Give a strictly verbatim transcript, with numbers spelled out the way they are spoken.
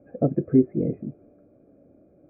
of depreciation.